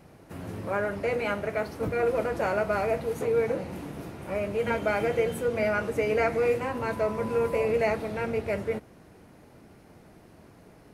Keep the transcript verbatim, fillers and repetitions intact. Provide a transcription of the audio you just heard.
వాడుంటే మీ అందరి కష్టసుఖాలు కూడా చాలా బాగా చూసేవాడు. అవన్నీ నాకు బాగా తెలుసు. మేము అంత చేయలేకపోయినా మా తమ్ముళ్ళు టీవీ లేకుండా మీకు కనిపి